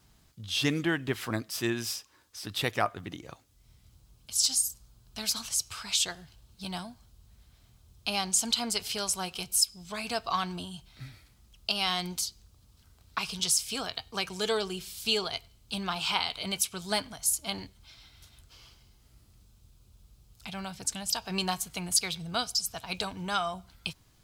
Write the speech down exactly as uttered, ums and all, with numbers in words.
gender differences. So check out the video. It's just, there's all this pressure, you know? And sometimes it feels like it's right up on me. And I can just feel it, like literally feel it in my head. And it's relentless. And I don't know if it's going to stop. I mean, that's the thing that scares me the most, is that I don't know if